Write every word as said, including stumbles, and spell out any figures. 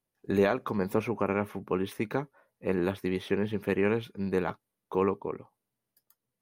Leal comenzó su carrera futbolística en las divisiones inferiores de la Colo-Colo.